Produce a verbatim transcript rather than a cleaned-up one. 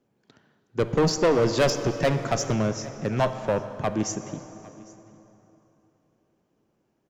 The poster was just to thank customers and not for publicity.